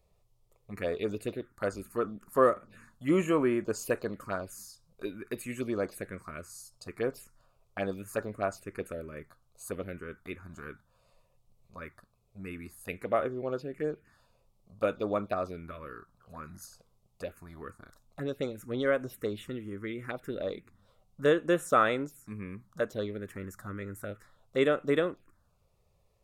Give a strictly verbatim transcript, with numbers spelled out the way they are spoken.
Okay, if the ticket prices for for usually the second class, it's usually like second class tickets, and if the second class tickets are like seven hundred, eight hundred, like maybe think about if you want to take it, but the one thousand dollar ones, definitely worth it. And the thing is, when you're at the station, you really have to like, there there's signs mm-hmm. that tell you when the train is coming and stuff. They don't they don't